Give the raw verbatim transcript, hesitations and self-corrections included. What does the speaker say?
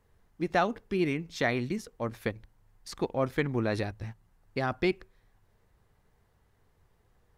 Without parent child is orphan, इसको orphan बोला जाता है। यहाँ पे एक